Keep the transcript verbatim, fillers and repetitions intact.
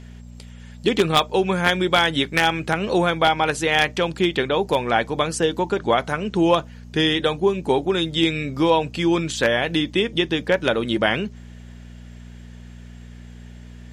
Với trường hợp U hai mươi ba Việt Nam thắng U hai mươi ba Malaysia trong khi trận đấu còn lại của bảng C có kết quả thắng thua, thì đoàn quân của huấn luyện viên Goong Ki-un sẽ đi tiếp với tư cách là đội nhì bảng.